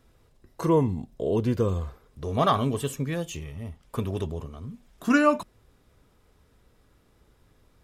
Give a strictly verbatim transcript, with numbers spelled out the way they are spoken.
그럼 어디다? 너만 아는 곳에 숨겨야지. 그 누구도 모르는. 그래야